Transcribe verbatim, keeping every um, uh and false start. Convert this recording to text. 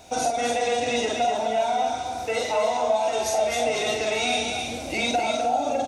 ਸਮੇਂ ਦੇ ਵਿੱਚ ਵੀ ਜਿੱਤਾਂ ਹੋਈਆਂ ਤੇ ਆਉਣ ਵਾਲੇ ਸਮੇਂ ਦੇ ਵਿੱਚ ਵੀ ਜੀਤਾਂ